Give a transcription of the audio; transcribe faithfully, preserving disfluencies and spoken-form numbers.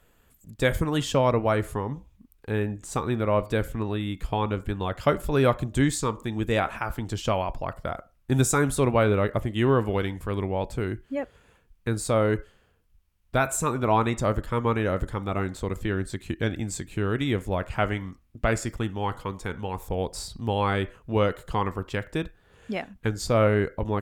definitely shied away from, and something that I've definitely kind of been like, hopefully I can do something without having to show up like that. In the same sort of way that I, I think you were avoiding for a little while too. Yep. And so that's something that I need to overcome. I need to overcome that own sort of fear insecure, and insecurity of like having basically my content, my thoughts, my work kind of rejected. Yeah. And so I'm like,